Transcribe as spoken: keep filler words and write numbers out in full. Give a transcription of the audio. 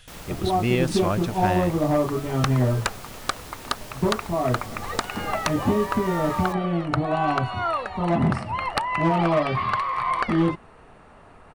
It was mere sleight of hand. All over the harbor down here. Book cards. And take care of coming in for last. For last. One hour.